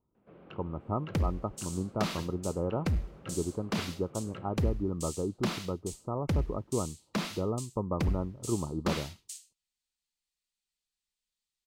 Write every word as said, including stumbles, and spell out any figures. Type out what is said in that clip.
Komnas H A M lantas meminta pemerintah daerah menjadikan kebijakan yang ada di lembaga itu sebagai salah satu acuan dalam pembangunan rumah ibadah.